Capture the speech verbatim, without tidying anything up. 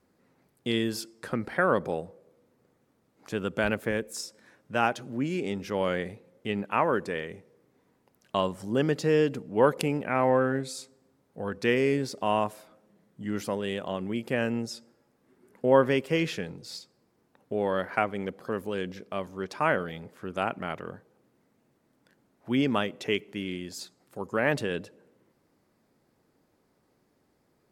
is comparable to the benefits that we enjoy in our day of limited working hours or days off, usually on weekends, or vacations, or having the privilege of retiring for that matter. We might take these for granted,